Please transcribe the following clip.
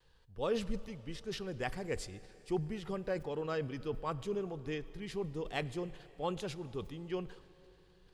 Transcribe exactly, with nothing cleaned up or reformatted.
বয়সভিত্তিক বিশ্লেষণে দেখা গেছে, চব্বিশ ঘন্টায় করোনায় মৃত পাঁচজনের মধ্যে ত্রিশোর্ধ্ব একজন, পঞ্চাশোর্ধ্ব তিনজন